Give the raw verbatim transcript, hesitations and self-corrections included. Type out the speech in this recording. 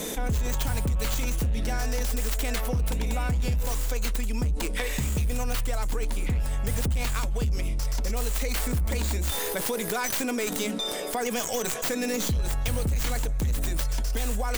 Conscious, trying to get the cheese, to be honest. Niggas can't afford to be lying. Fuck fake it till you make it. Even on the scale, I break it. Niggas can't outweigh me. And all it takes is patience. Like forty Glocks in the making. Five even orders, sending in shooters. In rotation like the Pistons. Brand Wallace